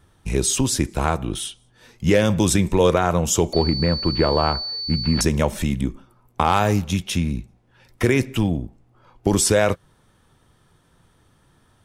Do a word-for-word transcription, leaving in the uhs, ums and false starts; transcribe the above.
ressuscitados. E ambos imploraram socorrimento de Alá e dizem ao filho: ai de ti, crê tu, por certo